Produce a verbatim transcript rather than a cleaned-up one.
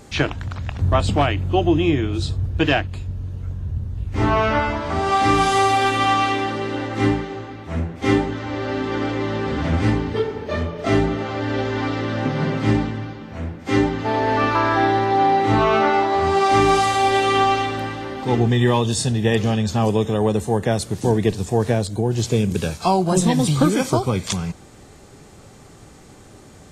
Ross White, Global News, Badek. Global meteorologist Cindy Day joining us now with a look at our weather forecast. Before we get to the forecast, gorgeous day in Badek. Oh, wasn't it, it was almost beautiful? Perfect for kite flying.